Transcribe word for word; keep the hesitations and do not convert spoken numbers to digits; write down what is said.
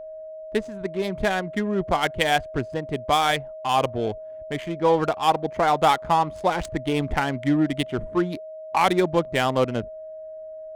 This is the Game Time Guru podcast presented by Audible. Make sure you go over to audibletrial.com slash the Game Time Guru to get your free audiobook download and a